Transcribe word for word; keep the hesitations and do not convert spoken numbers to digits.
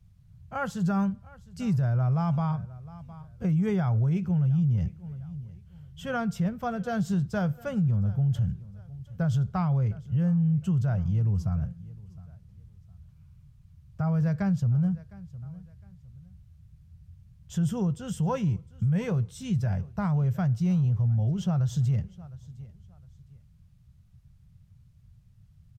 二十章记载了拉巴被约雅围攻了一年。虽然前方的战士在奋勇的攻城，但是大卫仍住在耶路撒冷。大卫在干什么呢？此处之所以没有记载大卫犯奸淫和谋杀的事件，